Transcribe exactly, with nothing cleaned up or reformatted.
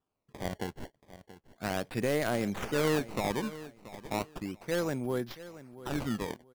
Uh, today I am so excited to talk to Carolyn Woods Eisenberg.